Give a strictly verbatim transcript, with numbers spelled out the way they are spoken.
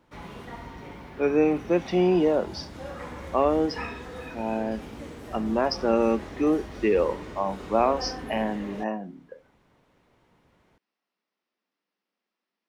Within fifteen years, Oz had amassed a good deal of wealth and land.